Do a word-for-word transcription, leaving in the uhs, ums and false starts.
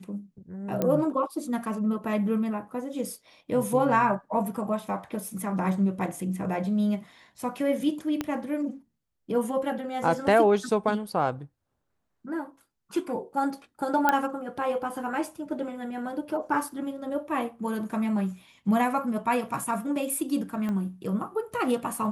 Eu Hum, não gosto de ir na casa do meu pai e dormir lá por causa disso. Eu vou entendi. lá, óbvio que eu gosto de lá porque eu sinto saudade do meu pai, ele sente saudade minha. Só que eu evito ir pra dormir. Eu vou pra dormir, às vezes eu não Até fico hoje seu pai não assim. sabe. Não. Tipo, quando, quando eu morava com meu pai, eu passava mais tempo dormindo na minha mãe do que eu passo dormindo no meu pai, morando com a minha mãe. Morava com meu pai, eu passava um mês seguido com a minha mãe. Eu não aguentaria passar um